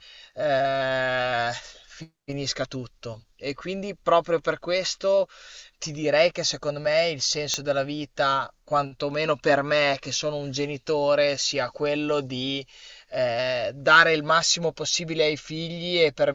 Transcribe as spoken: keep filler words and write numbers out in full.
eh, finisca tutto. E quindi proprio per questo ti direi che secondo me il senso della vita, quantomeno per me che sono un genitore, sia quello di eh, dare il massimo possibile ai figli e per